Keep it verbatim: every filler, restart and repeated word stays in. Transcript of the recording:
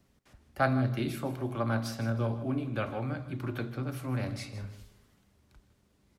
Tanmateix fou proclamat senador únic de Roma i protector de Florència.